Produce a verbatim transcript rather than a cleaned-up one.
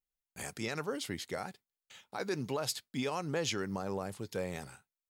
Happy anniversary, Scott. I've been blessed beyond measure in my life with Diana.